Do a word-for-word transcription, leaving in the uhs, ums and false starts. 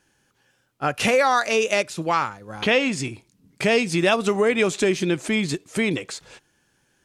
Uh, K R A X Y, right? K Z. K Z. That was a radio station in Phoenix.